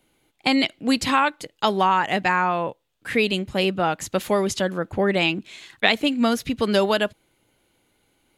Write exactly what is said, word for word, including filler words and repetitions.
And we talked a lot about creating playbooks before we started recording. I think most people know what a